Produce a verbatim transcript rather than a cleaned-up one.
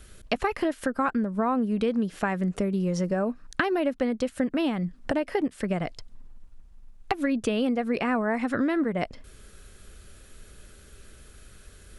If I could have forgotten the wrong you did me five and thirty years ago, I might have been a different man, but I couldn't forget it. Every day and every hour I have remembered it.